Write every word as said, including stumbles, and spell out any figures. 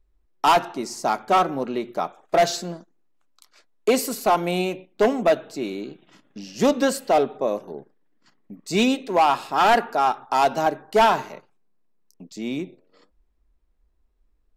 आज की साकार मुरली का प्रश्न, इस समय तुम बच्चे युद्ध स्थल पर हो, जीत व हार का आधार क्या है? जीत